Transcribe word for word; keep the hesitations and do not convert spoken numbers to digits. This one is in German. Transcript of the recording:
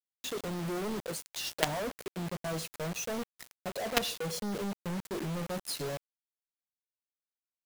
Die Europäische Union ist stark im Bereich Forschung, hat aber Schwächen in puncto Innovation.